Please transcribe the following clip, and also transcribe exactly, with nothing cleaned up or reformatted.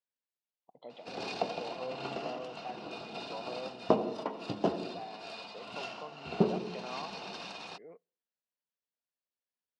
Coi trọng hơn ta nhiều hơn là sẽ không có nhiều đất cho nó.